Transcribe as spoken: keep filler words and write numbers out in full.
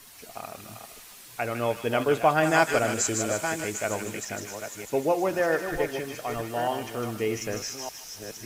Um, I don't know if the numbers behind that, but I'm assuming that's the case. That only makes sense. But what were their predictions on a long-term basis?